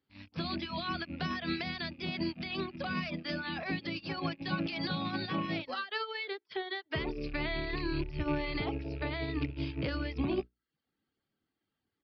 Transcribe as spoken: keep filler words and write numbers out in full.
Told you all about him and I didn't think twice till I heard that you were talking online. What a way to turn a best friend to an ex-friend. It was me.